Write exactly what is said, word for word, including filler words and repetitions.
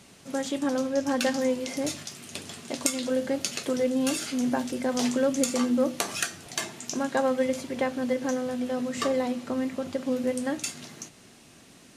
পাশে ভালোভাবে ভাজা হয়ে গেছে। এখন এগুলোকে তুলে নিয়ে আমি বাকি কাবাবগুলো ভেজে নেব। আমার কাবাবের রেসিপিটা আপনাদের ভালো লাগলে অবশ্যই লাইক কমেন্ট করতে ভুলবেন না।